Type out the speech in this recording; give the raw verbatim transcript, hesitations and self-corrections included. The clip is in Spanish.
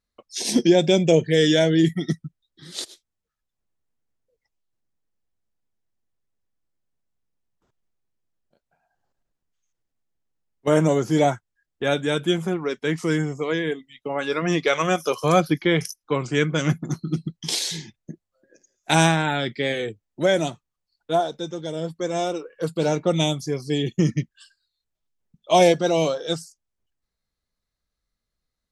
Ya te antojé, ya vi. Bueno, pues mira, ya, ya tienes el pretexto, dices, oye, mi compañero mexicano me antojó, así que consiénteme. Ah, ok. Bueno, la- te tocará esperar, esperar con ansias, sí. Oye, pero es,